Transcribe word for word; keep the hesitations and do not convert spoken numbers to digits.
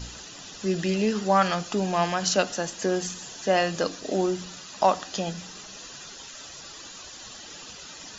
We believe one or two mama shops are still sell the old odd can.